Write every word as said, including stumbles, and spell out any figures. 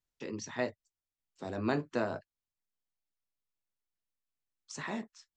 المساحات. فلما انت مساحات